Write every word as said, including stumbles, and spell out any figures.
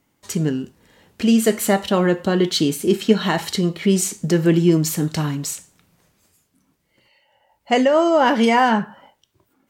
Timel, please accept our apologies if you have to increase the volume sometimes. Hello, Aria.